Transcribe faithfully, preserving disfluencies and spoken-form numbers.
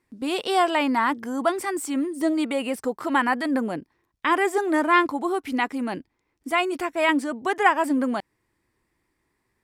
बे एयारलाइना गोबां सानसिम जोंनि बेगेजखौ खोमाना दोनदोंमोन आरो जोंनो रांखौबो होफिनाखैमोन, जायनि थाखाय आं जोबोद रागा जोंदोंमोन!